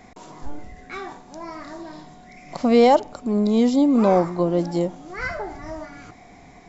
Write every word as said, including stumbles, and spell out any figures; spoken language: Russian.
кверк в нижнем новгороде